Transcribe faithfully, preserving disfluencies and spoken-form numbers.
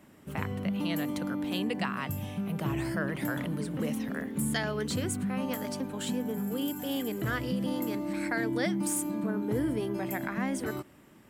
fact that Hannah took her pain to God, and God heard her and was with her. So when she was praying at the temple, she had been weeping and not eating, and her lips were moving, but her eyes were